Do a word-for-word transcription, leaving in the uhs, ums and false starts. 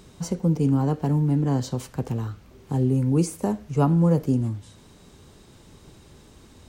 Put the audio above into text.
Va ser continuada per un membre de Softcatalà, el lingüista Joan Moratinos.